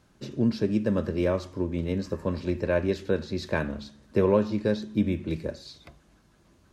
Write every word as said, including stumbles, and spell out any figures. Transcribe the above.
Un seguit de materials provinents de fonts literàries franciscanes, teològiques i bíbliques.